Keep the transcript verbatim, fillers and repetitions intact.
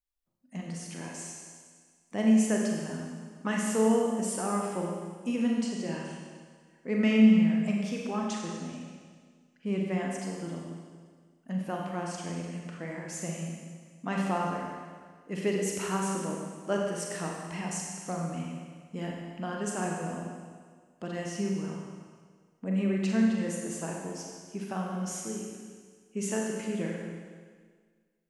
in distress. Then he said to them, "My soul is sorrowful, even to death. Remain here and keep watch with me." He advanced a little and fell prostrate in prayer, saying, "My Father, if it is possible, let this cup pass from me, yet not as I will, but as you will." When he returned to his disciples, he found them asleep. He said to Peter,